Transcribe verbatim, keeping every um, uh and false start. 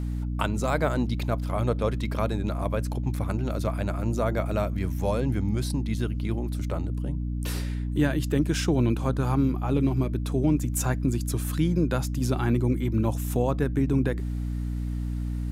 Ansage an die knapp dreihundert Leute, die gerade in den Arbeitsgruppen verhandeln, also eine Ansage à la, wir wollen, wir müssen diese Regierung zustande bringen? Ja, ich denke schon. Und heute haben alle nochmal betont, sie zeigten sich zufrieden, dass diese Einigung eben noch vor der Bildung der